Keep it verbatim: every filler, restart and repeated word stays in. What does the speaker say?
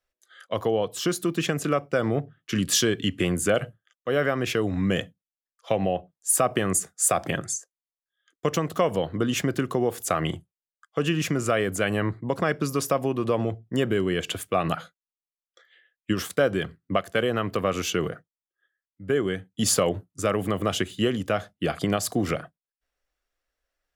Około trzysta tysięcy lat temu, czyli trzy i pięć zer, pojawiamy się my, Homo sapiens sapiens. Początkowo byliśmy tylko łowcami. Chodziliśmy za jedzeniem, bo knajpy z dostawą do domu nie były jeszcze w planach. Już wtedy bakterie nam towarzyszyły. Były i są zarówno w naszych jelitach, jak i na skórze.